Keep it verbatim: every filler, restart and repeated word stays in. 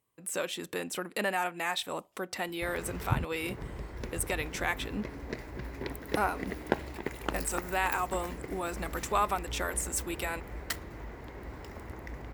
So she's been sort of in and out of Nashville for ten years and finally is getting traction. Um, and so that album was number twelve on the charts this weekend.